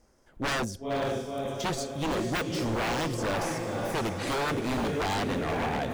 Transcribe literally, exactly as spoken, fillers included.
was just, you know, what drives us for the good and the bad in our life.